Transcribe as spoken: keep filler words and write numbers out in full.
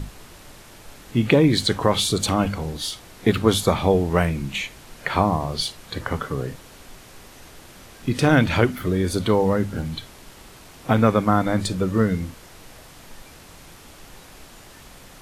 He gazed across the titles. It was the whole range, cars to cookery. He turned hopefully as the door opened. Another man entered the room.